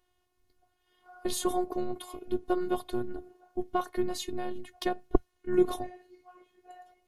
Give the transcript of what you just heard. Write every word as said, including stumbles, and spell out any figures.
Elle se rencontre de Pemberton au parc national du Cap Le Grand.